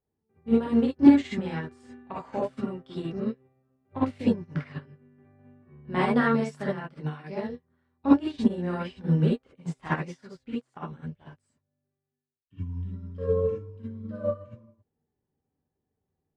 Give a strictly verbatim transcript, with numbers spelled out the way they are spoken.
wie man mitten im Schmerz auch Hoffnung geben und finden kann. Mein Name ist Renate Nagel und ich nehme euch nun mit ins Tageshospiz Bauernplatz.